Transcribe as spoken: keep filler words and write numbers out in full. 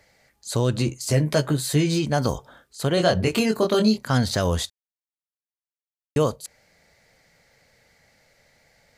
掃除、洗濯、炊事など、それができることに感謝をしてよ。